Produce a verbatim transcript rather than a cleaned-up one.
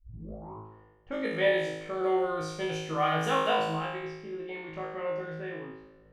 Took advantage of turnovers, finished drives. That, that was my biggest key to the game we talked about on Thursday was